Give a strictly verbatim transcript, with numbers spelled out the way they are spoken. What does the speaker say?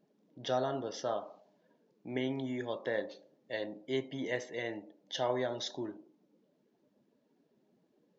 Jalan Besar Meng Yew Hotel and A P S N Chaoyang School